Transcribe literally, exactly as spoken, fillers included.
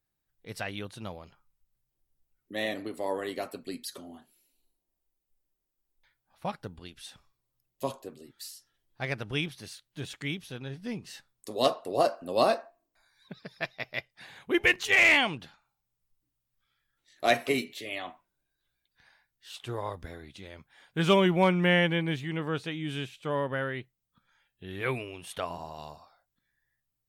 It's I Yield to No One. Man, we've already got the bleeps going. Fuck the bleeps. Fuck the bleeps. I got the bleeps, the, the screeps, and the things. The what? The what? The what? We've been jammed! I hate jam. Strawberry jam. There's only one man in this universe that uses strawberry. Lone Star.